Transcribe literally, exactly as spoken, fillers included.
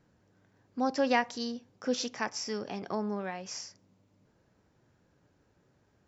Motoyaki Kushikatsu and Omurice